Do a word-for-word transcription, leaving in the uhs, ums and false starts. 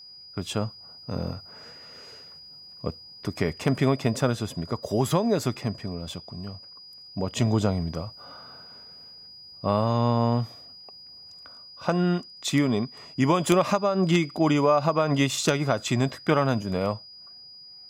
그렇죠? 어, 어떻게 캠핑은 괜찮으셨습니까? 고성에서 캠핑을 하셨군요. 멋진 고장입니다. 아, 한지우님, 이번 주는 하반기 꼬리와 하반기 시작이 같이 있는 특별한 한 주네요.